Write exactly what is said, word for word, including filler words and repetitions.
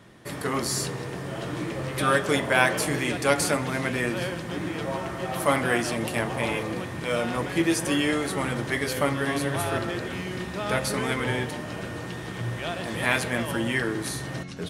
It goes directly back to the Ducks Unlimited fundraising campaign. The Milpitas D U is one of the biggest fundraisers for Ducks Unlimited and has been for years.